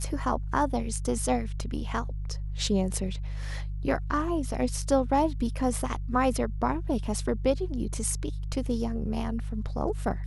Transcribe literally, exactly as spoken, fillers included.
to help others deserve to be helped," she answered. "Your eyes are still red because that miser Barwick has forbidden you to speak to the young man from Plover."